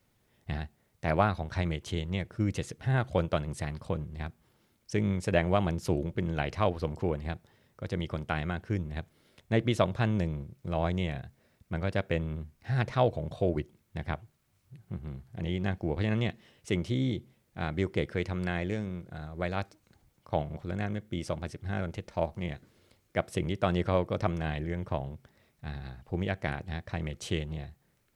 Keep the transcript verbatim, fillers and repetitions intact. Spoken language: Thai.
นะแต่ว่าของ climate change เนี่ยคือเจ็ดสิบห้าคนต่อ หนึ่งแสน คนนะครับซึ่งแสดงว่ามันสูงเป็นหลายเท่าพอสมควรนะครับก็จะมีคนตายมากขึ้นนะครับในปีสองพันหนึ่งร้อยเนี่ยมันก็จะเป็นห้าเท่าของโควิดนะครับอันนี้น่ากลัวเพราะฉะนั้นเนี่ยสิ่งที่บิลเกตเคยทำนายเรื่องไวรัสของโคโรนาเมื่อปีสองพันสิบห้าตอน ที อี ดี Talk เนี่ยกับสิ่งที่ตอนนี้เขาก็ทำนายเรื่องของภูมิอากาศนะ climate change เนี่ย